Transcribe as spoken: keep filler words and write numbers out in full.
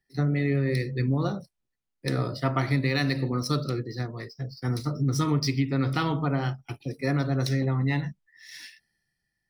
está medio de, de moda, pero ya para gente grande como nosotros, ¿viste? Ya, pues, ya- ya no, so- no somos chiquitos, no estamos para hasta quedarnos hasta las seis de la mañana.